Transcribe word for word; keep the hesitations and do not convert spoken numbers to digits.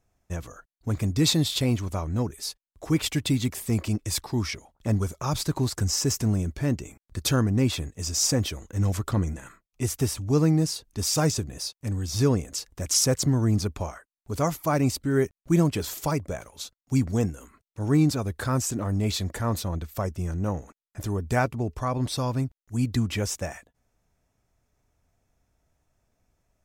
Ever. When conditions change without notice, quick strategic thinking is crucial, and with obstacles consistently impending, determination is essential in overcoming them. It's this willingness, decisiveness, and resilience that sets Marines apart. With our fighting spirit, we don't just fight battles, we win them. Marines are the constant our nation counts on to fight the unknown, and through adaptable problem solving, we do just that.